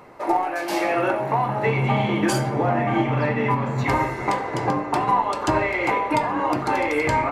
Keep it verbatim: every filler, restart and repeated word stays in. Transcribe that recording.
Prends l'annuaire de fantaisie, de soie libre et d'émotion.